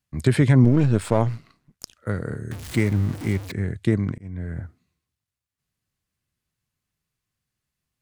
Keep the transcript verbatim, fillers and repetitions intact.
Det fik han mulighed for øh, gennem, et, øh, gennem en... Øh,